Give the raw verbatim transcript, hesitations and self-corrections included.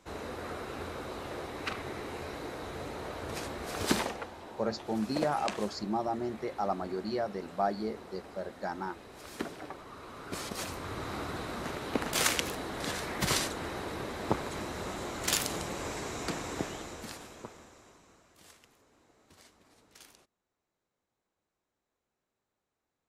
Correspondía aproximadamente a la mayoría del valle de Ferganá.